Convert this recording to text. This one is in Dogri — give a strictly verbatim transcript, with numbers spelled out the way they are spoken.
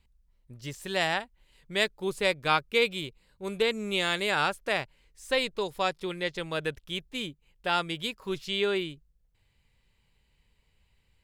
जिसलै में कुसै गाह्कै गी उं'दे ञ्याणे आस्तै स्हेई तोह्फा चुनने च मदद कीती तां मिगी खुशी होई।